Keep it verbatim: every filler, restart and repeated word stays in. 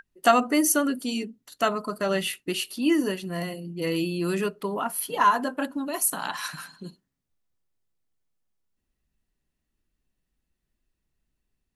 Tava pensando que tu tava com aquelas pesquisas, né? E aí hoje eu tô afiada para conversar.